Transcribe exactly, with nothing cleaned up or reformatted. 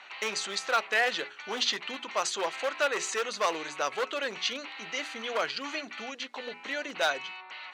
Em sua estratégia, o Instituto passou a fortalecer os valores da Votorantim e definiu a juventude como prioridade.